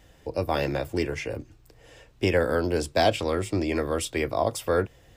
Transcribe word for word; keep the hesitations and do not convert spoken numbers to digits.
of I M F leadership. Peter earned his bachelor's from the University of Oxford